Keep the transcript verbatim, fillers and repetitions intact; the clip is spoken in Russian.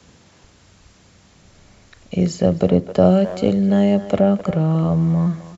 изобретательная программа